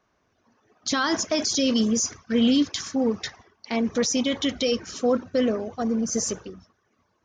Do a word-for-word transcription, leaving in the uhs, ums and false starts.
Charles H. Davies relieved Foote and proceeded to take Fort Pillow on the Mississippi.